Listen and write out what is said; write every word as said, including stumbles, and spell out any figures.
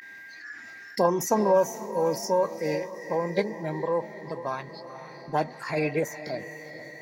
Thompson was also a founding member of the band That Hideous Tribe.